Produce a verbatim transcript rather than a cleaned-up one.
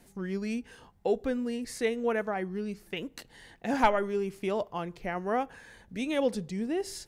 freely, openly, saying whatever I really think and how I really feel on camera. Being able to do this